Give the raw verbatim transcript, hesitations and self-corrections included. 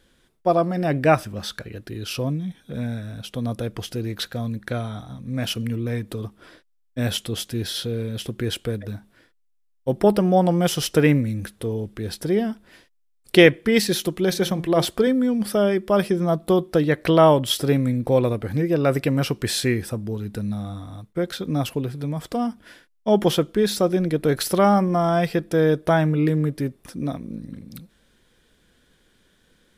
παραμένει αγκάθι βασικά για τη Sony ε, στο να τα υποστηρίξει κανονικά μέσω emulator έστω στις, ε, στο πι ες φάιβ. Οπότε μόνο μέσω streaming το πι ες θρι. Και επίσης στο PlayStation Plus Premium θα υπάρχει δυνατότητα για cloud streaming όλα τα παιχνίδια, δηλαδή και μέσω πι σι θα μπορείτε να, παίξετε, να ασχοληθείτε με αυτά. Όπως επίσης θα δίνει και το extra να έχετε time limited, να,